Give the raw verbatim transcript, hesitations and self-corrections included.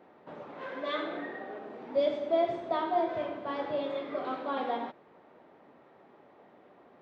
Na despertava simpátia nessa acada.